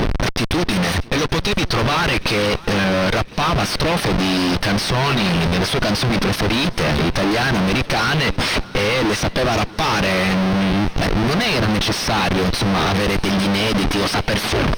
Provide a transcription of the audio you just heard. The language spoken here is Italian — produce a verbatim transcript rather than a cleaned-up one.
e lo potevi trovare che eh, rappava strofe di canzoni, delle sue canzoni preferite, italiane, americane, e le sapeva rappare. Non era necessario insomma avere degli inediti o saper